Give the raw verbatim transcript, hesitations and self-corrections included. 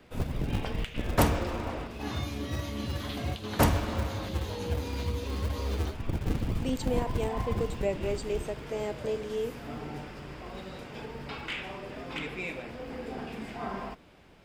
बीच में आप यहाँ पे कुछ बेवरेज ले सकते हैं अपने लिए।